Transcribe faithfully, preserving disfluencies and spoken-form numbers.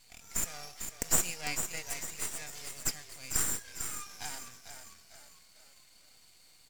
So you see like bits and pieces of a little turquoise um, um,